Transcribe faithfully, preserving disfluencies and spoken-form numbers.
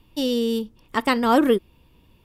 มีอาการน้อยหรือ